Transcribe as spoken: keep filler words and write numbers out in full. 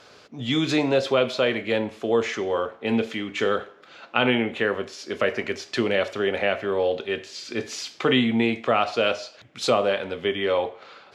using this website again for sure in the future. I don't even care if it's if I think it's two and a half, three and a half year old. It's it's pretty unique process. You saw that in the video.